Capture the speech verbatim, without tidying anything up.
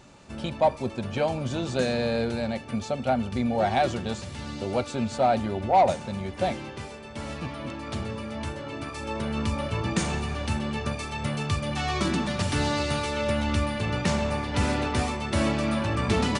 Keep up with the Joneses, uh, and it can sometimes be more hazardous to what's inside your wallet than you think.